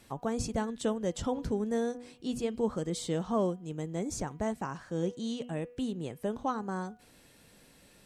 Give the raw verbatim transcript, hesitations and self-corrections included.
关系当中的冲突呢，意见不合的时候，你们能想办法合一而避免分化吗？